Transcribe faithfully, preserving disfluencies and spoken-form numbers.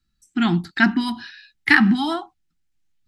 Pronto, acabou, acabou